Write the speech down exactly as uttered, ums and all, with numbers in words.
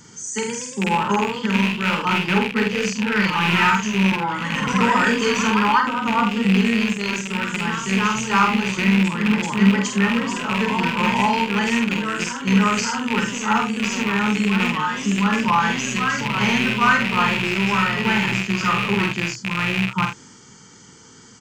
six four Old Hill Road on Oak Bridges Road on National Orlando. Door is a non-profit community-based organization established in which members of the people, all landowners, and are stewards of the surrounding land, one five six and abide by the O R N, which is our Oak Bridges Marine Conservation.